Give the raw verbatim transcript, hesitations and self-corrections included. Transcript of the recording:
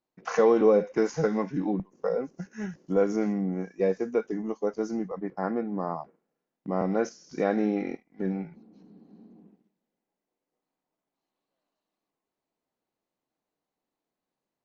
تخوي الوقت كده زي ما بيقولوا، فاهم؟ لازم يعني تبدأ تجيب له اخوات، لازم يبقى بيتعامل مع مع ناس يعني من.